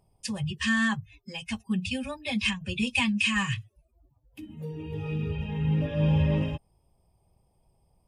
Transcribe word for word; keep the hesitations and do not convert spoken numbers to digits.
สวัสดิภาพและขอบคุณที่ร่วมเดินทางไปด้วยกันค่ะ